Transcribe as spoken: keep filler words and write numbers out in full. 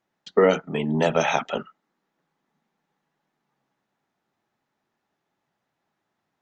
Middlesbrough may never happen.